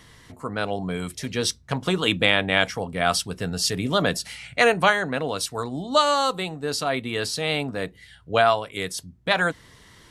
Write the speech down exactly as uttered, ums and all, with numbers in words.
incremental move to just completely ban natural gas within the city limits. And environmentalists were loving this idea, saying that, well, it's better